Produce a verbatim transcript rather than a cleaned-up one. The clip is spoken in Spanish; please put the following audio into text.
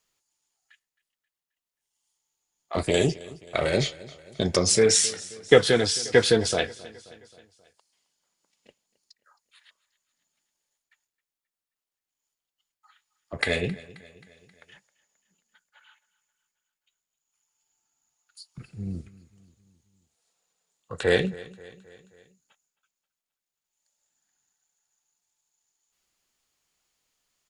Ok, a ver. Entonces, ¿qué opciones, qué opciones hay? Ok, mm, ok,